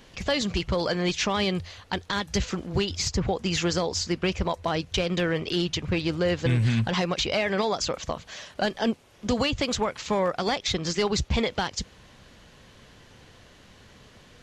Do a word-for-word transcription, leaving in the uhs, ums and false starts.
a thousand people, and then they try and, and add different weights to what these results, so they break them up by gender and age and where you live and, mm-hmm. and how much you earn and all that sort of stuff. And, and the way things work for elections is they always pin it back to